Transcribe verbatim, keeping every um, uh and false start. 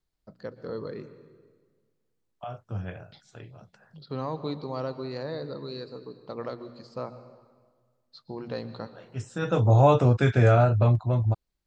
बात करते हुए भाई। बात तो है यार, सही बात है। सुनाओ कोई, तुम्हारा कोई है ऐसा, कोई ऐसा कोई तगड़ा कोई किस्सा स्कूल टाइम का। इससे तो बहुत होते थे यार, बंक बंक